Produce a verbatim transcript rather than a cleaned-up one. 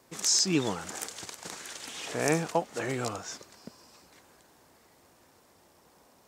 Let's see one. Okay, oh, there he goes.